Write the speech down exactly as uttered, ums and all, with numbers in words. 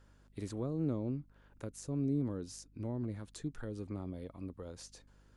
It is well known that some lemurs normally have two pairs of mammae on the breast.